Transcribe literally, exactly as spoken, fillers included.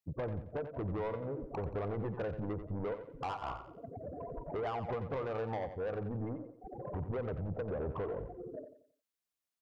in quasi sette giorni con solamente tre file filo A A e ha un controller remoto R G B che ti permette di cambiare il colore.